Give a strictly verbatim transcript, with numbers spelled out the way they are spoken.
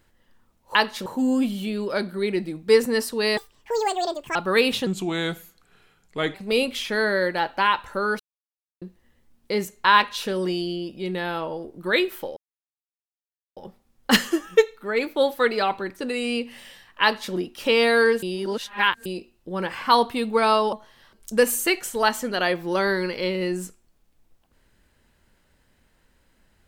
actually who you agree to do business with, who you agree to do collaborations with. Like, make sure that that person is actually, you know, grateful. Grateful for the opportunity, actually cares, want to help you grow. The sixth lesson that I've learned is